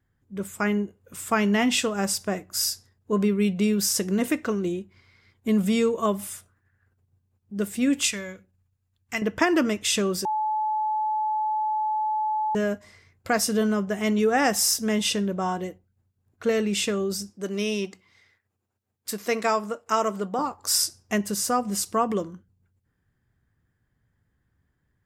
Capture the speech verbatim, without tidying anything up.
the fin- financial aspects will be reduced significantly in view of the future. And the pandemic shows it. The president of the N U S mentioned about it, clearly shows the need to think out of the, out of the box and to solve this problem.